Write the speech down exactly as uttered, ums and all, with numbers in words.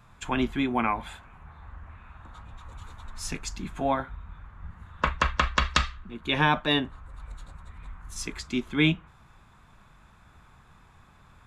twenty-three, one off. sixty-four. Make it happen. sixty-three.